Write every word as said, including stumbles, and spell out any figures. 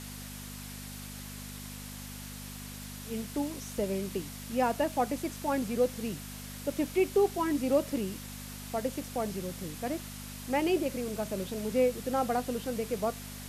Into seventy, ये आता है forty six point zero three, तो fifty two point zero three, forty six point zero three correct. मैं नहीं देख रही उनका सोल्यूशन, मुझे इतना बड़ा सोल्यूशन देके बहुत